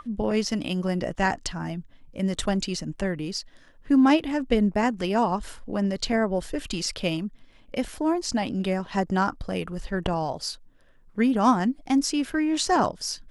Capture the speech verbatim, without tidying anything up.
boys in England at that time, in the twenties and thirties, who might have been badly off when the terrible fifties came if Florence Nightingale had not played with her dolls. Read on and see for yourselves.